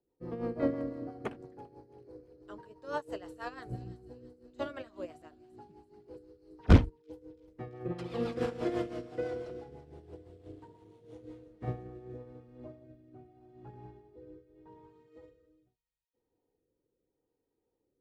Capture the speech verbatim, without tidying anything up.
Aunque todas se las hagan, yo no me las voy a hacer.